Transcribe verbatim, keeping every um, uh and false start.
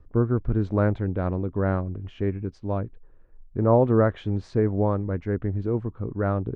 Berger put his lantern down on the ground and shaded its light in all directions save one by draping his overcoat round it.